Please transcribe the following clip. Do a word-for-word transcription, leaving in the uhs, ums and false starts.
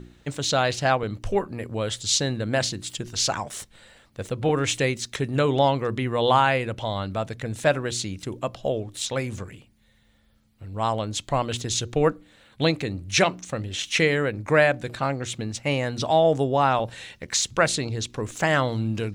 emphasized how important it was to send a message to the South that the border states could no longer be relied upon by the Confederacy to uphold slavery. When Rollins promised his support, Lincoln jumped from his chair and grabbed the congressman's hands, all the while expressing his profound